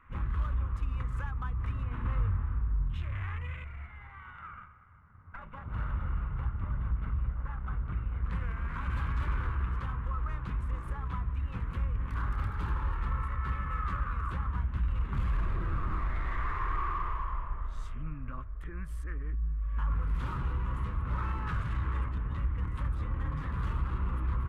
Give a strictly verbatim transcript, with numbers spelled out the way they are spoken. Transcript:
Loyalty inside my D N A. I got loyalty inside my D N A. I got loyalty, got war and peace inside my D N A. I got poison, pain, and joy inside my D N A. Shinda Tensei. I was born in this environment.